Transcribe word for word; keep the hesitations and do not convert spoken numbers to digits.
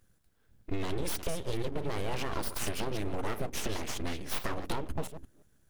Na niskiej i niby na jeża ostrzyżonej murawie przyleśnej stał dąb